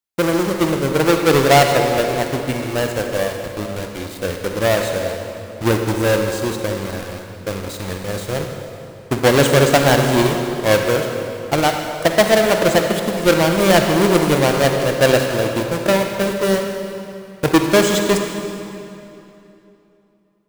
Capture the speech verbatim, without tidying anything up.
Και νομίζω ότι με τον τρόπο που περιγράψαμε δηλαδή, αυτή την μέθοδο της κεντράς διακυβέρνησης των, των συνενέσεων, που πολλές φορές ήταν αργή, όντως, αλλά κατάφεραν να προστατεύσουν και τη Γερμανία, την ίδια τη Γερμανία, την επέλαση του λαϊκισμού, πράγμα που φαίνεται επιπτώσεις και